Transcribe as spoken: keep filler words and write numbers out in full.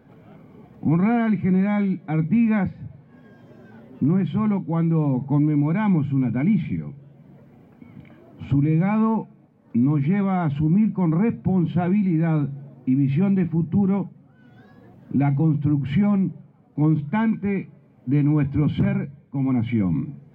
Honrar al general Artigas no es solo cuando conmemoramos su natalicio. Su legado nos lleva a asumir con responsabilidad y visión de futuro la construcción constante de nuestro ser como nación.